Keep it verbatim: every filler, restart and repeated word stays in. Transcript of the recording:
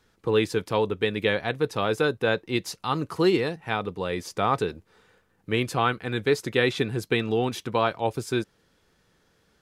Police have told the Bendigo Advertiser that it's unclear how the blaze started. Meantime, an investigation has been launched by officers